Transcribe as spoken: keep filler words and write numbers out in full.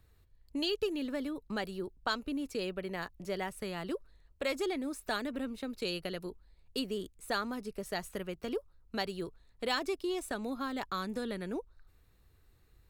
నీటి నిల్వలు మరియు పంపిణీ చేయబడిన జలాశయాలు ప్రజలను స్థానభ్రంశం చేయగలవు, ఇది సామాజిక శాస్త్రవేత్తలు మరియు రాజకీయ సమూహాల ఆందోళనను.